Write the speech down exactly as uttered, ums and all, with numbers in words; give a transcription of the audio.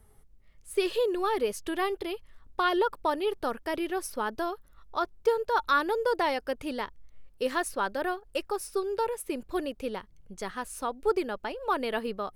ସେହି ନୂଆ ରେଷ୍ଟୁରାଣ୍ଟରେ ପାଲକ୍ ପନିର୍ ତରକାରୀର ସ୍ୱାଦ ଅତ୍ୟନ୍ତ ଆନନ୍ଦଦାୟକ ଥିଲା, ଏହା ସ୍ୱାଦର ଏକ ସୁନ୍ଦର ସିମ୍ଫୋନି ଥିଲା ଯାହା ସବୁଦିନ ପାଇଁ ମନେରହିବ।